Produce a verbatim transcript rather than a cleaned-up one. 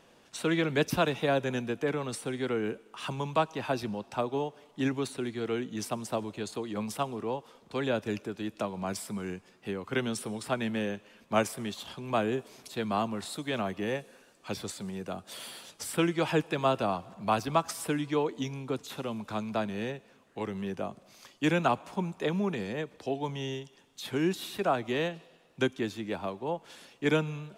설교를 몇 차례 해야 되는데 때로는 설교를 한 번밖에 하지 못하고 일부 설교를 이, 삼, 사 부 계속 영상으로 돌려야 될 때도 있다고 말씀을 해요. 그러면서 목사님의 말씀이 정말 제 마음을 숙연하게 하셨습니다. 설교할 때마다 마지막 설교인 것처럼 강단에 오릅니다. 이런 아픔 때문에 복음이 절실하게 느껴지게 하고, 이런